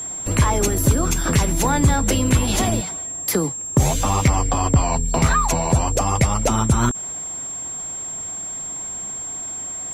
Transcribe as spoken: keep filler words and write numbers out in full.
I was you, I'd wanna be me. Hey, two.